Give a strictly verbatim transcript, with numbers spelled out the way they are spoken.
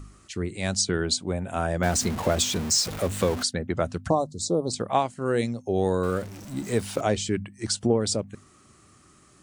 answers when I am asking questions of folks, maybe about their product or service or offering, or if I should explore something